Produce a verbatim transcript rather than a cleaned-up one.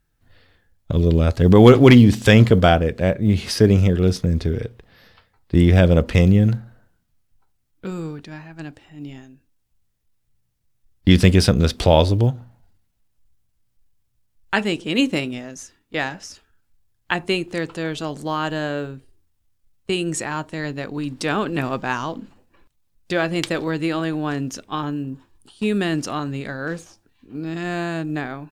a little out there. But what what do you think about it? At, you sitting here listening to it, do you have an opinion? Ooh, do I have an opinion? Do you think it's something that's plausible? I think anything is, yes. I think that there's a lot of things out there that we don't know about. Do I think that we're the only ones on humans on the earth? Uh, no.